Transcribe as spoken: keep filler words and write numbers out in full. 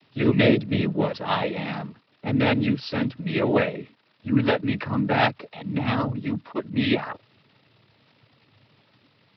You made me what I am, and then you sent me away. You let me come back, and now you put me out.